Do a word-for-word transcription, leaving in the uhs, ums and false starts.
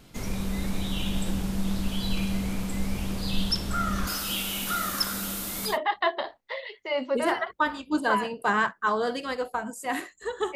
对，不对？等一下，万一不小心把它熬了另外一个方向。